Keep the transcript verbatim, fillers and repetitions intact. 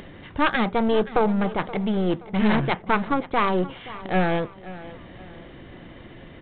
เพราะอาจจะมีปมมาจากอดีตนะคะจากความเข้าใจเอ่อ